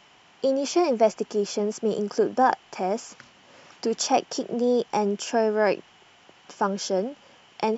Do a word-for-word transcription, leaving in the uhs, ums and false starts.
initial investigations may include blood tests to check kidney and thyroid function and